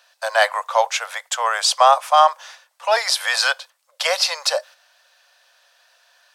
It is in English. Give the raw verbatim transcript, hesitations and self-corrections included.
an Agriculture Victoria Smart Farm, please visit Get Into